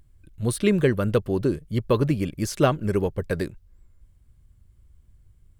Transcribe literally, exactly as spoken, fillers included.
முஸ்லிம்கள் வந்தபோது இப்பகுதியில் இஸ்லாம் நிறுவப்பட்டது.